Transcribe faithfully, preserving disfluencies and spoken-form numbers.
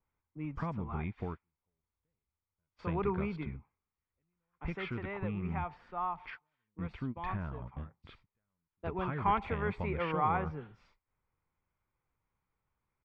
leads Probably to life. For so Saint what do Augustine. we do? I say today that we have soft, responsive hearts. That when controversy arises,